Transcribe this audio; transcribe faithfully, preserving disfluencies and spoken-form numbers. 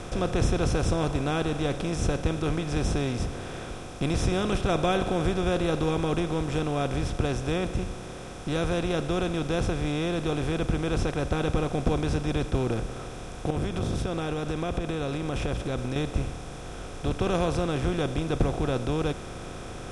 terceira sessão ordinária, dia quinze de setembro de dois mil e dezesseis. Iniciando os trabalhos, convido o vereador Amaury Gomes Januário, vice-presidente, e a vereadora Nildessa Vieira de Oliveira, primeira secretária, para compor a mesa diretora. Convido o funcionário Ademar Pereira Lima, chefe de gabinete, doutora Rosana Júlia Binda, procuradora,